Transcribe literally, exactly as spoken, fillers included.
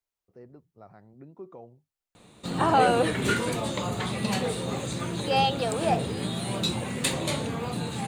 Thì là thằng đứng cuối cùng. Ừ. Gan dữ vậy.